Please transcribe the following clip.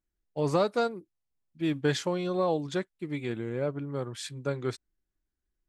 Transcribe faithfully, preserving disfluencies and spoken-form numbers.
O zaten bir beş on yıla olacak gibi geliyor ya, bilmiyorum, şimdiden göster.